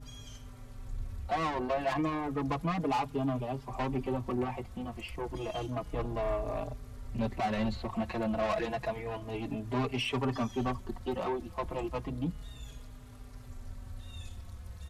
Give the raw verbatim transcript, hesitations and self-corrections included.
اه والله احنا ظبطناها بالعافية انا والعيال صحابي كده، كل واحد فينا في الشغل قال ما يلا نطلع العين السخنة كده نروق علينا كام يوم. الشغل كان فيه ضغط كتير قوي الفترة اللي فاتت دي،